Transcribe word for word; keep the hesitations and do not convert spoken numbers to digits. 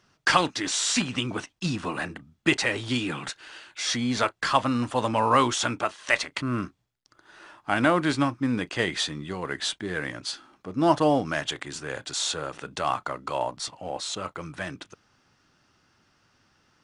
Countess seething with evil and bitter yield. She's a coven for the morose and pathetic. Hmm. I know it has not been the case in your experience, but not all magic is there to serve the darker gods or circumvent them.